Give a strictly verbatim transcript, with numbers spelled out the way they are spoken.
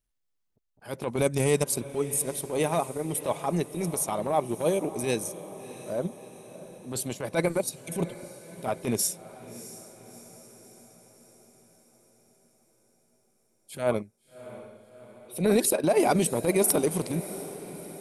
حياة ربنا يا ابني هي نفس البوينتس، نفس اي حاجه حرفيا مستوحاه من التنس، بس على ملعب صغير وازاز. فاهم؟ بس مش محتاجه نفس الايفورت بتاع التنس. فعلا. بس انا نفسي، لا يا عم مش محتاج يسطا الايفورت اللي